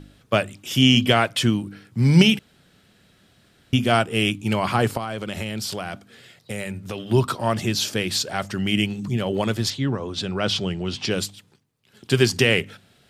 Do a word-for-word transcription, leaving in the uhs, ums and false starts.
but he got to meet. He got a you know a high five and a hand slap, and the look on his face after meeting you know one of his heroes in wrestling was just, to this day,